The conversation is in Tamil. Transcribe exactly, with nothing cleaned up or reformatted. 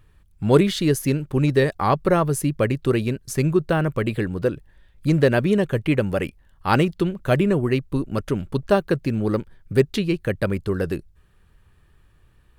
மொரீஷியஸின் புனித ஆப்ராவசி படித்துறையின் செங்குத்தான படிகள் முதல் இந்த நவீன கட்டிடம் வரை அனைத்தும் கடின உழைப்பு மற்றும் புத்தாக்கத்தின் மூலம் வெற்றியைக் கட்டமைத்துள்ளது.